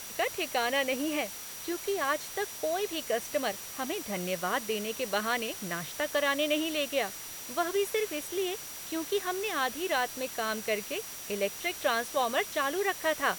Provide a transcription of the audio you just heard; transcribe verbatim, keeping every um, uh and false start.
का ठिकाना नहीं है, क्योंकि आज तक कोई भी कस्टमर हमें धन्यवाद देने के बहाने नाश्ता कराने नहीं ले गया, वह भी सिर्फ इसलिए क्योंकि हमने आधी रात में काम करके इलेक्ट्रिक ट्रांसफार्मर चालू रखा था।